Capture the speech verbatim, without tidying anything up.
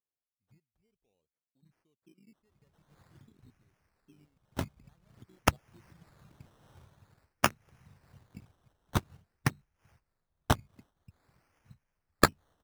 যুদ্ধের পর উনিশশো চল্লিশের দশকের শেষের দিকে তিনি